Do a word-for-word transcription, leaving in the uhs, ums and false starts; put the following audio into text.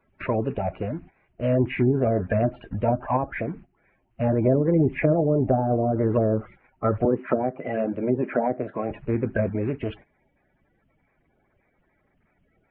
control the duck in and choose our advanced duck option. And again, we're going to use channel one dialogue as our, our voice track, and the music track is going to be the bed music. Just